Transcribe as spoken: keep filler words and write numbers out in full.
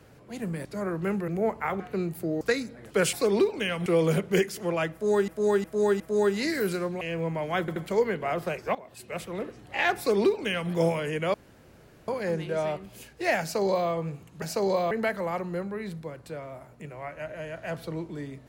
Wait a minute, I started remembering more out than for state. Absolutely, I'm sure Olympics for like four, four, four, four years. And, I'm like, and when my wife told me about it, I was like, oh, Special Olympics? Absolutely, I'm going, you know. And uh, yeah, so um, so uh, bring back a lot of memories, but uh, you know, I, I, I absolutely